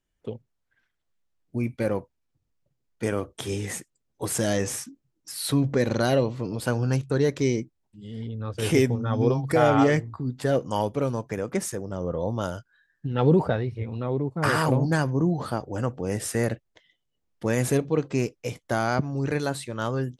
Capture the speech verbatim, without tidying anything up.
Tú. Uy, pero, pero ¿qué es? O sea, es súper raro. O sea, es una historia que, Y no sé si que fue una nunca bruja, había algo. escuchado. No, pero no creo que sea una broma. Una bruja, dije, una bruja de Ah, pronto. una bruja. Bueno, puede ser. Puede ser porque está muy relacionado el